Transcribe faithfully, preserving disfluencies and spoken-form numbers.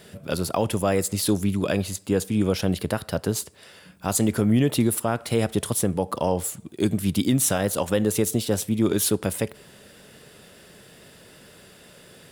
Also das Auto war jetzt nicht so, wie du eigentlich dir das Video wahrscheinlich gedacht hattest. Hast in die Community gefragt, hey, habt ihr trotzdem Bock auf irgendwie die Insights, auch wenn das jetzt nicht das Video ist, so perfekt